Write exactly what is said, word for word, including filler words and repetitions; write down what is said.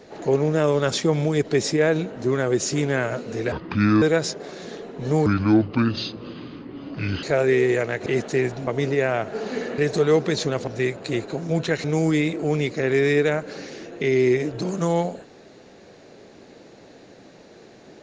con una donación muy especial de una vecina de Las Piedras, Nuri López, hija de Ana, este, familia Leto López, una familia que con mucha Nuri, única heredera, eh, donó